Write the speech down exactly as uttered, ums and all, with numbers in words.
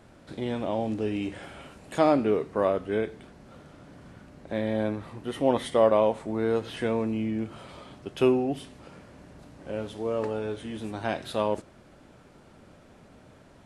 In on the conduit project, and just want to start off with showing you the tools as well as using the hacksaw.